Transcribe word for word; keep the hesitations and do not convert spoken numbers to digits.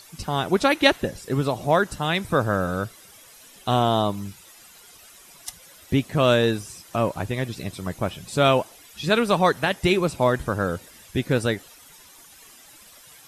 time, which I get this. It was a hard time for her um, because, oh, I think I just answered my question. So she said it was a hard, that date was hard for her because, like,